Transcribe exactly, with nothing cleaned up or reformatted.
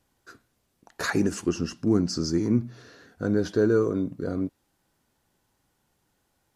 keine frischen Spuren zu sehen an der Stelle und wir haben